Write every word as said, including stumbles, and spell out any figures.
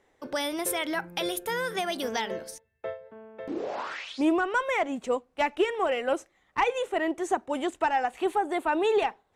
pueden hacerlo, el Estado debe ayudarlos. Mi mamá me ha dicho que aquí en Morelos hay diferentes apoyos para las jefas de familia.